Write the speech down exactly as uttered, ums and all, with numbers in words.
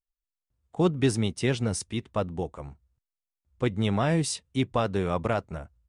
Кот безмятежно спит под боком. Поднимаюсь и падаю обратно.